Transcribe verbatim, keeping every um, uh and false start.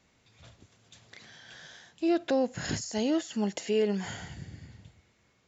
ютуб союзмультфильм